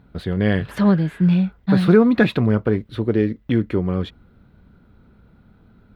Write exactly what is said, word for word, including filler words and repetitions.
ますよね。そうですね、はい、それを見た人もやっぱりそこで勇気をもらうし、